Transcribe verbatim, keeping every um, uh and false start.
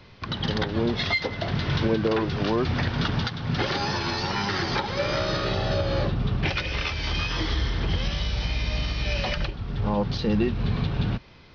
Gonna wish windows work. All tinted.